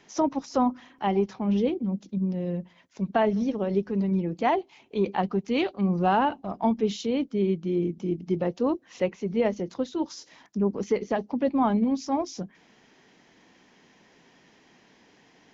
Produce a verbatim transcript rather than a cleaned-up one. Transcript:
cent pour cent à l'étranger, donc ils ne font pas vivre l'économie locale. Et à côté, on va empêcher des, des, des, des bateaux d'accéder à cette ressource. Donc c'est, ça a complètement un non-sens.